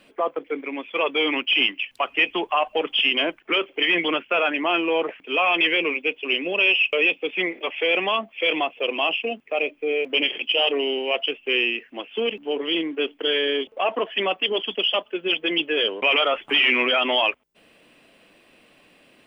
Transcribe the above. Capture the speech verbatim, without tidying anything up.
plată pentru măsura doi unu cinci. Pachetul A porcine, plăți privind bunăstarea animalelor la nivelul județului Mureș. Este o singură fermă, ferma Sărmașu, care este beneficiarul acestei măsuri. Vorbim despre aproximativ o sută șaptezeci de mii de euro, valoarea sprijinului anual.